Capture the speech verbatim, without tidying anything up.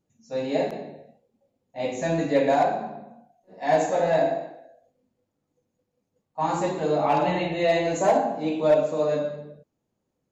So here X and Z are, as per a concept, alternating angles are equal, so that